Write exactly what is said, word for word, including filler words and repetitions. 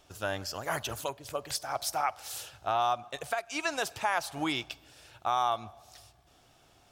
things. I'm like, all right, Joe, focus, focus, stop, stop. Um, in fact, even this past week, um,